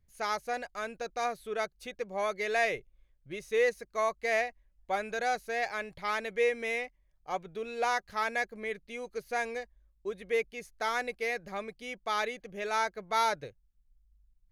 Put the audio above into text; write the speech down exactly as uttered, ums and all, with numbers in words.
शासन अन्ततः सुरक्षित भऽ गेलै, विशेष कऽ कए पन्द्रह सय अन्ठानबेमे अब्दुल्ला खानक मृत्युक सङ्ग उजबेकिस्तानकेँ धमकी पारित भेलाक बाद।